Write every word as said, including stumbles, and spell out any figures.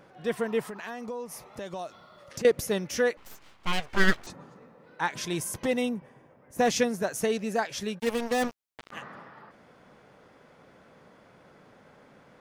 different, different angles. They got tips and tricks. Actually spinning sessions that Saeed is actually giving them.